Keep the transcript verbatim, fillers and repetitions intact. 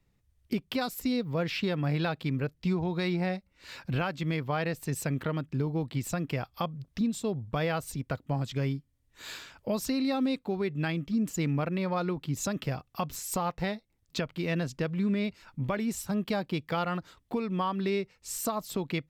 इक्यासी वर्षीय महिला की मृत्यु हो गई है। राज्य में वायरस से संक्रमित लोगों की संख्या अब तीन सौ बयासी तक पहुंच गई। ऑस्ट्रेलिया में कोविड उन्नीस से मरने वालों की संख्या अब सात है, जबकि एन एस डब्ल्यू में बड़ी संख्या के कारण कुल मामले सात सौ के